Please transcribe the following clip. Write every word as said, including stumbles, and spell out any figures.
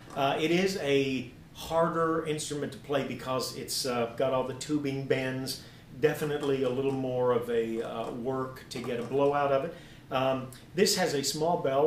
Uh, it is a harder instrument to play because it's uh, got all the tubing bends, definitely a little more of a uh, work to get a blowout of it. Um, this has a small bell